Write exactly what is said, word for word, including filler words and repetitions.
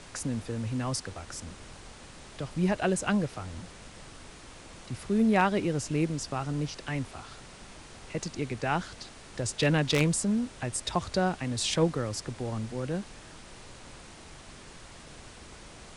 Erwachsenenfilme hinausgewachsen. Doch wie hat alles angefangen? Die frühen Jahre ihres Lebens waren nicht einfach. Hättet ihr gedacht, dass Jenna Jameson als Tochter eines Showgirls geboren wurde?